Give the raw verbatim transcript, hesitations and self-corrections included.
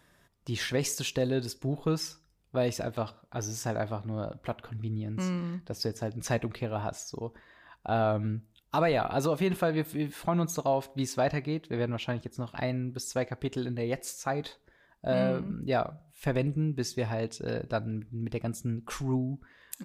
die schwächste Stelle des Buches, weil ich es einfach, also es ist halt einfach nur Plot Convenience, mm. dass du jetzt halt einen Zeitumkehrer hast, so. Ähm, aber ja, also auf jeden Fall, wir, wir freuen uns darauf, wie es weitergeht. Wir werden wahrscheinlich jetzt noch ein bis zwei Kapitel in der Jetztzeit äh, mm. ja, verwenden, bis wir halt äh, dann mit der ganzen Crew